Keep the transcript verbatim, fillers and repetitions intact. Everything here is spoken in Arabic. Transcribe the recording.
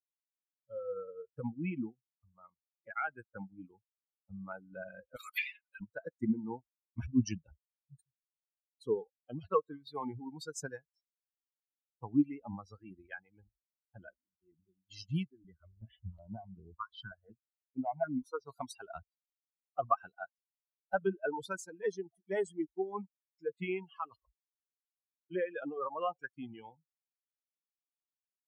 تمويله أما إعادة تمويله أما الربح المتأتي منه محدود جدا. سو so, المحتوى التلفزيوني هو مسلسلات طويلة أما صغيرة. يعني من هلا الجديد اللي عم نحن نعمله مع شاهد إنه عم نعمل مسلسل خمس حلقات أربع حلقات. قبل المسلسل لازم لازم يكون ثلاثين حلقة. ليه؟ لأنه رمضان ثلاثين يوم